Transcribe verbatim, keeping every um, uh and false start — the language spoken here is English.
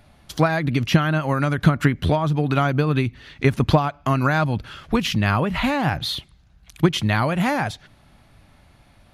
flag to give China or another country plausible deniability if the plot unraveled, which now it has. Which now it has.